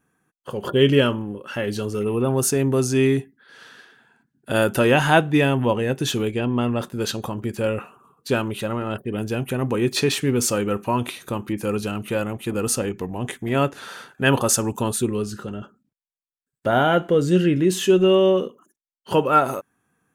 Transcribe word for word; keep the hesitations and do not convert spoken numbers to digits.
خب خیلی هم هیجان زده بودم واسه این بازی. تا یه حدی هم واقعیتشو بگم، من وقتی داشتم کامپیوتر جمع می‌کردم، من اخیراً جمع کردم، با یه چشمی به سایبرپانک کامپیوتر رو جمع کردم که داره سایبرپانک میاد. نمیخواستم رو کنسول بازی کنم. بعد بازی ریلیز شد و خب